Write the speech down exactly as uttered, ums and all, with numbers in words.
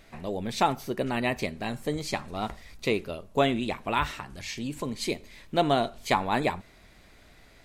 那我们上次跟大家简单分享了这个关于亚伯拉罕的十一奉献，那么讲完亚